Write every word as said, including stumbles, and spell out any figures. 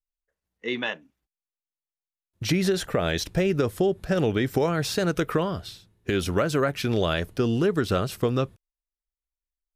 Amen. Jesus Christ paid the full penalty for our sin at the cross. His resurrection life delivers us from the